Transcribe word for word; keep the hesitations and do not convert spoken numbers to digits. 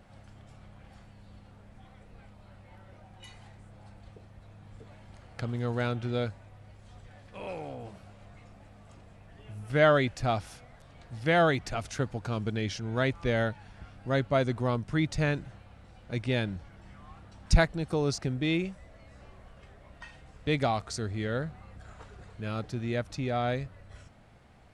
Coming around to the... Oh. Very tough. Very tough triple combination right there. Right by the Grand Prix tent. Again, technical as can be. Big oxer here. Now to the F T I